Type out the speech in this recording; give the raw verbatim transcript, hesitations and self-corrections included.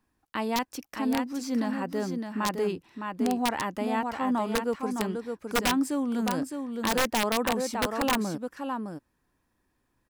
आइया थिकखानो बुजिनो हादों मादै महर आदाया टाउनाव लोगोफोरजों गोबां जौ लोङो आरो दावराव दावसिबो खालामो।